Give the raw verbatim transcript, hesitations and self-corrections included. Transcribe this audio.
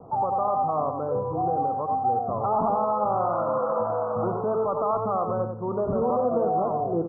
पता था मैं छूने में वक्त लेता हूँ, उसे पता था मैं छूने में वक्त लेता